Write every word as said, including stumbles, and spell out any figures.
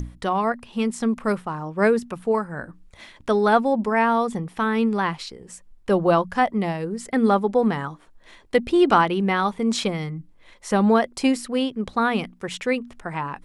dark, handsome profile rose before her. The level brows and fine lashes, the well-cut nose and lovable mouth, the Peabody mouth and chin, somewhat too sweet and pliant for strength perhaps,